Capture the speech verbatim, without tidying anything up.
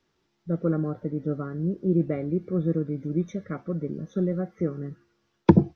Dopo la morte di Giovanni, i ribelli posero dei giudici a capo della sollevazione.